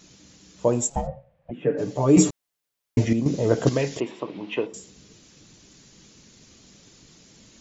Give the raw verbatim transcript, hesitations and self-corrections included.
For instance, we should employees Mandarin and recommend places of interest.